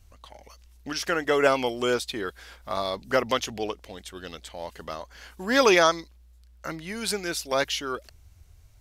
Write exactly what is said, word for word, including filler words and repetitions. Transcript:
I call it. We're just going to go down the list here. Uh, got a bunch of bullet points we're going to talk about. Really, I'm I'm using this lecture